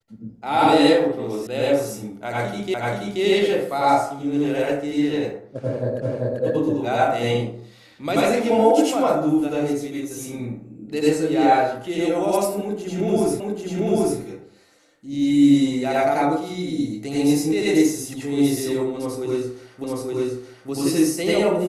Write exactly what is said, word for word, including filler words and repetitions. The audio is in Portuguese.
Ah, levo para você, levo sim. Aqui, aqui queijo é fácil, aqui em Minas Gerais queijo é todo lugar tem. Mas aqui uma última dúvida a respeito assim, dessa viagem, porque eu gosto muito de música, muito de música, e acaba que tem esse interesse de conhecer algumas coisas, algumas coisas. Vocês têm algum